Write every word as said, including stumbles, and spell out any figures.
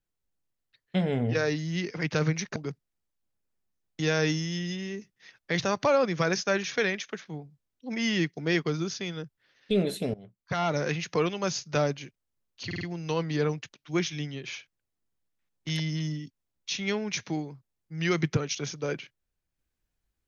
E Uhum. aí, a gente tava indo de carga. E aí, a gente tava parando em várias cidades diferentes pra, tipo, dormir, comer, coisas assim, né? Sim, sim. Cara, a gente parou numa cidade que o nome eram, tipo, duas linhas. E tinham, tipo, mil habitantes da cidade.